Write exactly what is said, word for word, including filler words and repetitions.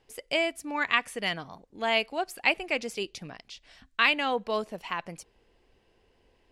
it's more accidental. Like, whoops, I think I just ate too much. I know both have happened to me.